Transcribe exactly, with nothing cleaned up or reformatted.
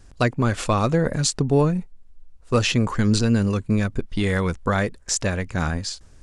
"Like my father?" asked the boy, flushing crimson and looking up at Pierre with bright, ecstatic eyes.